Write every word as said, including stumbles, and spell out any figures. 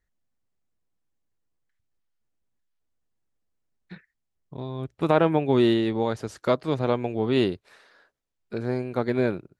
어, 또 다른 방법이 뭐가 있었을까? 또 다른 방법이 내 생각에는